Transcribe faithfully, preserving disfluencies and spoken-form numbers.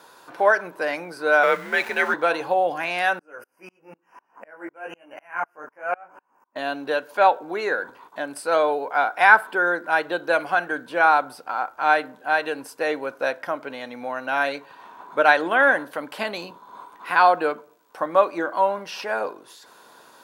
Important things, uh, making everybody hold hands or feeding everybody in Africa, and it felt weird. And so uh, after I did them hundred jobs, I, I I didn't stay with that company anymore. And I, but I learned from Kenny how to promote your own shows.